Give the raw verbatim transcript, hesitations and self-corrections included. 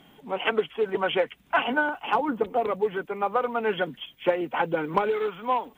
ما نحبش تصير لي مشاكل. احنا حاولت نقرب وجهه النظر ما نجمتش، شيء يتحدى ماليروزمون